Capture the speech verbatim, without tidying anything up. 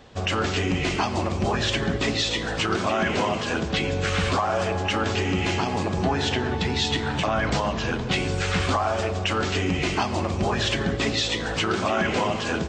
Turkey. I want a moister, tastier turkey. I want a deep fried turkey. I want a moister, tastier turkey. I want a deep fried turkey. I want a moister, tastier turkey. I want a